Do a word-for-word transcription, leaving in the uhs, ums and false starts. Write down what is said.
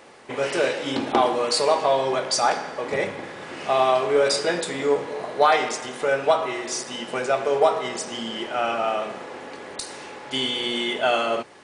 Inverter in our solar power website. Okay, uh, we will explain to you why it's different. What is the, for example, what is the uh, the uh,